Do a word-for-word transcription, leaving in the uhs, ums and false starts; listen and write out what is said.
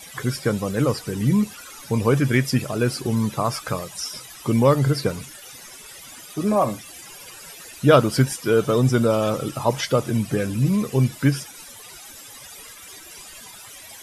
Christian Vanell aus Berlin und heute dreht sich alles um Taskcards. Guten Morgen, Christian. Guten Morgen. Ja, du sitzt äh, bei uns in der Hauptstadt in Berlin und bist